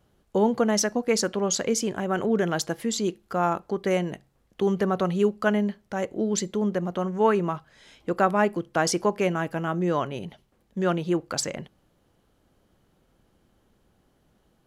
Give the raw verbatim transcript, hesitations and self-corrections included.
Onko näissä kokeissa tulossa esiin aivan uudenlaista fysiikkaa, kuten tuntematon hiukkanen tai uusi tuntematon voima, joka vaikuttaisi kokeen aikana myoniin, myonihiukkaseen?